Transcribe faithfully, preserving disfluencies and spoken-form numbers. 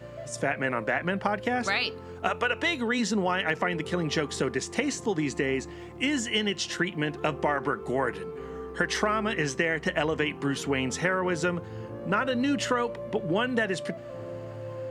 It's Fat Man on Batman podcast. Right. Uh, but a big reason why I find The Killing Joke so distasteful these days is in its treatment of Barbara Gordon. Her trauma is there to elevate Bruce Wayne's heroism. Not a new trope, but one that is...